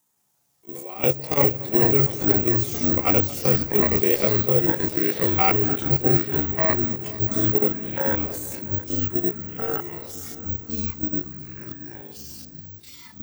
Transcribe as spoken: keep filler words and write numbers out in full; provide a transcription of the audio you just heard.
Walter wurde für das Schweizer Gewerbe Hagedruck zugelassen.